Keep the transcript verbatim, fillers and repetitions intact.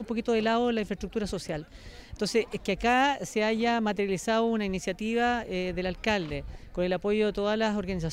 un poquito de lado la infraestructura social. Entonces, es que acá se haya materializado una iniciativa eh, del alcalde con el apoyo de todas las organizaciones